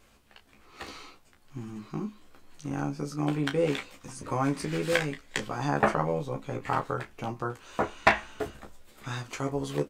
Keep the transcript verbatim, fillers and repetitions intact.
Mm-hmm. Yeah, this is going to be big. It's going to be big. If I have troubles, okay, popper, jumper. If I have troubles with